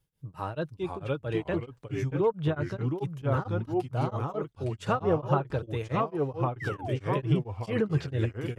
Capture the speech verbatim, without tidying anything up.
भारत के कुछ भारत के पर्यटक कुछ पर्यटक यूरोप जाकर यूरोप इतना जाकर भद्दा इतना और ओछा भद्दा व्यवहार और करते ओछा हैं व्यवहार कि करते हैं देखकर ही चिढ़ मचने लगती है।